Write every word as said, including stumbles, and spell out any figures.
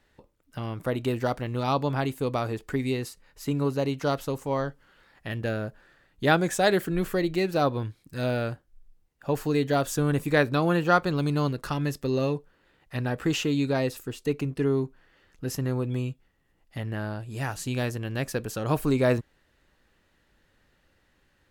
Um, Freddie Gibbs dropping a new album. How do you feel about his previous singles that he dropped so far? And uh, yeah, I'm excited for new Freddie Gibbs album. Uh, hopefully it drops soon. If you guys know when it's dropping, let me know in the comments below. And I appreciate you guys for sticking through, listening with me. And uh, yeah, I'll see you guys in the next episode. Hopefully you guys